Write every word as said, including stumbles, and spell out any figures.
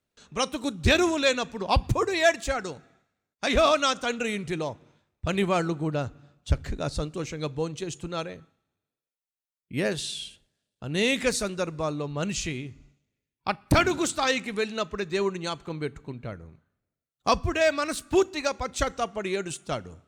బ్రతుకు తెరువు లేనప్పుడు అప్పుడు ఏడ్చాడు. అయ్యో నా తండ్రి ఇంటిలో పనివాళ్ళు కూడా చక్కగా సంతోషంగా భోంచేస్తున్నారే. ఎస్, అనేక సందర్భాల్లో మనిషి అట్టడుగు స్థాయికి వెళ్ళినప్పుడే దేవుడిని జ్ఞాపకం పెట్టుకుంటాడు. అప్పుడే మనస్ఫూర్తిగా పశ్చాత్తాపడి ఏడుస్తాడు.